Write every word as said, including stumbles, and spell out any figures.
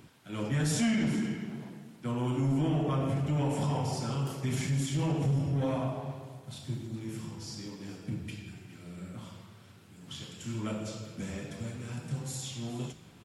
Alors bien sûr, dans le nouveau, on parle plutôt en France, hein, des fusions, pourquoi? Parce que nous, les Français, on est un peu pinailleurs, on cherche toujours la petite bête, ouais, mais attention,